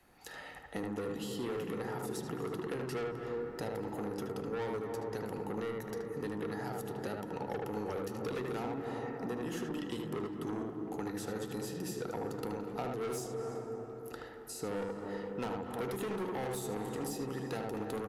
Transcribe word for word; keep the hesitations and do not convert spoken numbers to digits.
And then here you're gonna have to simply go to AirDrop, tap on connect to return wallet, tap on connect, and then you're gonna have to tap on open wallet in Telegram, and then you should be able to connect. So as you can see, this is our return address. So now what you can do also, you can simply tap on turn